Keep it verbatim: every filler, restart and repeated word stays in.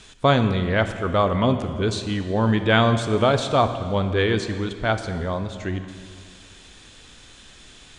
Finally, after about a month of this, he wore me down so that I stopped him one day as he was passing me on the street.